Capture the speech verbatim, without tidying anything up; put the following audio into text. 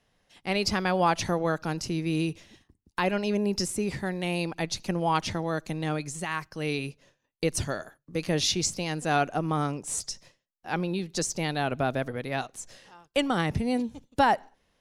Anytime I watch her work on T V, I don't even need to see her name. I can watch her work and know exactly it's her because she stands out amongst, I mean, you just stand out above everybody else, in my opinion. But